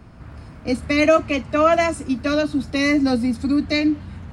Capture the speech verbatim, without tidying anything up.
Espero que todas y todos ustedes los disfruten